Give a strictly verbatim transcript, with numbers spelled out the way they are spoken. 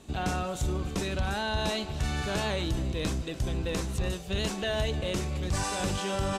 Ao softerai, cai interdependência, verdade, el crescajo.